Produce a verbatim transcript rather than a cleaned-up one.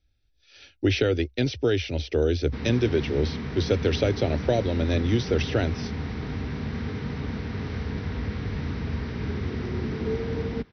We share the inspirational stories of individuals who set their sights on a problem and then use their strengths